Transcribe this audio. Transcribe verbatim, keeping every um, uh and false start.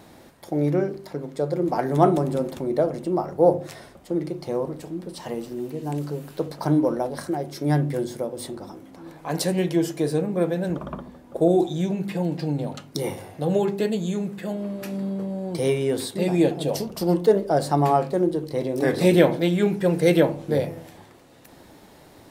통일을 탈북자들은 말로만 먼저 통일이라 그러지 말고 좀 이렇게 대우를 조금 더 잘해주는 게 난 그 또 북한 몰락의 하나의 중요한 변수라고 생각합니다. 안찬일 교수께서는 그러면은 고 이웅평 중령 예. 넘어올 때는 이웅평 대위였습니다. 대위였죠. 죽, 죽을 때는 아 사망할 때는 저 대령. 대령. 네 이웅평 대령. 네. 네.